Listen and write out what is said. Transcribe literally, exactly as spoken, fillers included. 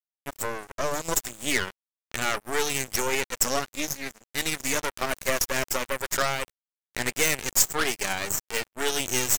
for oh, almost a year, and I really enjoy it. It's a lot easier than any of the other podcast apps I've ever tried. And again, it's free, guys. It really is